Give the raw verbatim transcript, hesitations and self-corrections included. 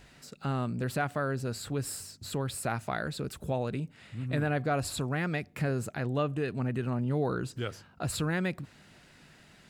Um, their sapphire is a Swiss source sapphire, so it's quality. Mm-hmm. And then I've got a ceramic because I loved it when I did it on yours. Yes. A ceramic